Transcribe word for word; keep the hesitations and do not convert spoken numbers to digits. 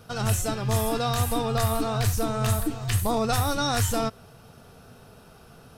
حسن مولا مولانا حسن مولانا حسن